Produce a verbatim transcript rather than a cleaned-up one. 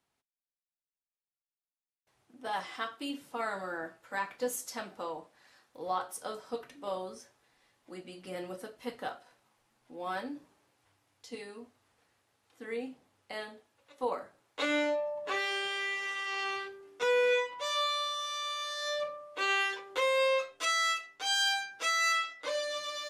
The Happy Farmer practice tempo. Lots of hooked bows. We begin with a pickup. One, two, three, and four.